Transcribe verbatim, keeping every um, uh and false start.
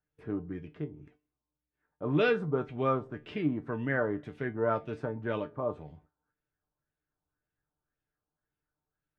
who would be the key. Elizabeth was the key for Mary to figure out this angelic puzzle.